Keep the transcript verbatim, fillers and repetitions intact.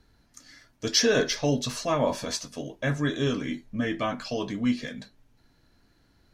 The church holds a flower festival every early May Bank Holiday weekend.